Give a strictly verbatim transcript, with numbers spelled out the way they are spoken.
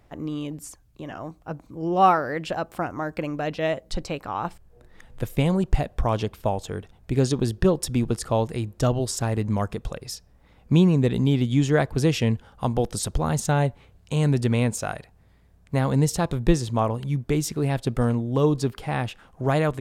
needs, you know, a large upfront marketing budget to take off. The family pet project faltered because it was built to be what's called a double-sided marketplace, meaning that it needed user acquisition on both the supply side and the demand side. Now, in this type of business model, you basically have to burn loads of cash right out the